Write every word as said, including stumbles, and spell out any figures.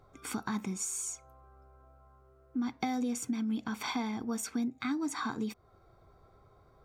for others. My earliest memory of her was when I was hardly